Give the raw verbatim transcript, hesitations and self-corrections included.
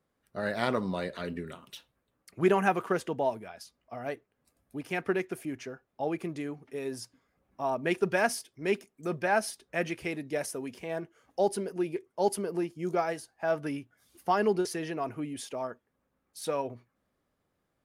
All right, Adam might. I do not. We don't have a crystal ball, guys. All right? We can't predict the future. All we can do is uh, make the best, make the best educated guess that we can. Ultimately, ultimately, you guys have the final decision on who you start. So